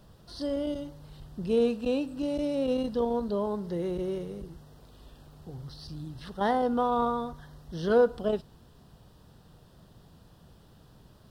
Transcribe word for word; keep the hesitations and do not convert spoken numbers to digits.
Gai, gai, gai, don, don, dé. Aussi vraiment, je préfère.